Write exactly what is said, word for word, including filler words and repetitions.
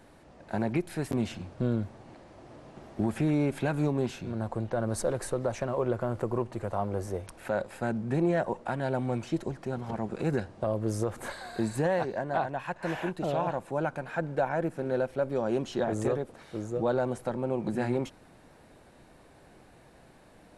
انا جيت في مشي امم وفي فلافيو مشي. انا كنت انا بسالك السؤال ده عشان اقول لك انا تجربتي كانت عامله ازاي. فالدنيا انا لما مشيت قلت يا نهار ابيض ايه ده؟ اه بالظبط. ازاي انا انا حتى ما كنتش اعرف ولا كان حد عارف ان لا فلافيو هيمشي يعترف ولا مستر مانويل جوزيه هيمشي.